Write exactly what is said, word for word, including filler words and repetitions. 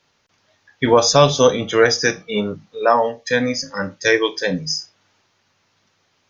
He was also interested in lawn tennis and table tennis.